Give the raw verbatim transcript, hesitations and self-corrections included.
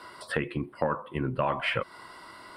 taking part in a dog show.